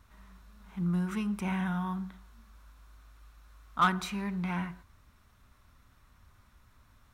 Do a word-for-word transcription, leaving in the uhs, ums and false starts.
and moving down onto your neck,